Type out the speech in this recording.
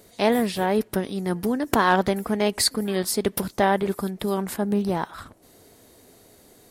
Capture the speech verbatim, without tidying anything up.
Ella schai per ina buna part en connex cun il sedapurtar dil contuorn familiar.